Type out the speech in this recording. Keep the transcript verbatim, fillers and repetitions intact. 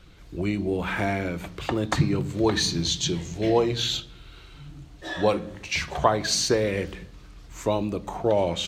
we will have plenty of voices to voice what Christ said from the cross.